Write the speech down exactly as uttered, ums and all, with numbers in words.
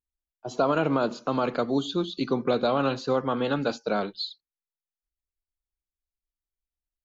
Estaven armats amb arcabussos i completaven el seu armament amb destrals.